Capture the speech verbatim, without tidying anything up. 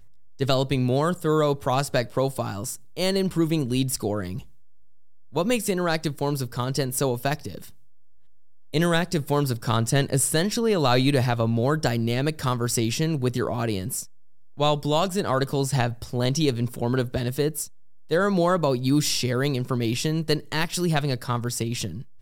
developing more thorough prospect profiles, and improving lead scoring. What makes interactive forms of content so effective? Interactive forms of content essentially allow you to have a more dynamic conversation with your audience. While blogs and articles have plenty of informative benefits, they are more about you sharing information than actually having a conversation.